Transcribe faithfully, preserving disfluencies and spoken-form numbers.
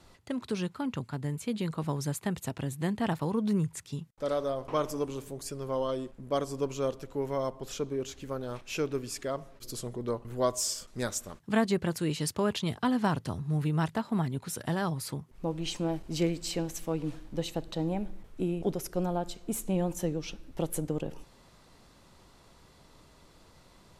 Tym, którzy kończą kadencję, dziękował zastępca prezydenta Rafał Rudnicki. Ta rada bardzo dobrze funkcjonowała i bardzo dobrze artykułowała potrzeby i oczekiwania środowiska w stosunku do władz miasta. W Radzie pracuje się społecznie, ale warto, mówi Marta Homaniuk z Eleosu. Mogliśmy dzielić się swoim doświadczeniem i udoskonalać istniejące już procedury.